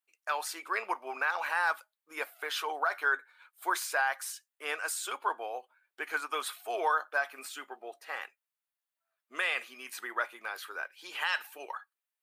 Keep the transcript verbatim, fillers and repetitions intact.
L C Greenwood will now have the official record for sacks in a Super Bowl because of those four back in Super Bowl ten. Man, he needs to be recognized for that. He had four.